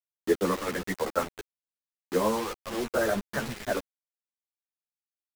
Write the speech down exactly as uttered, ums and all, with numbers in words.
Y eso es lo realmente importante. Yo, no me gusta de la mecánica,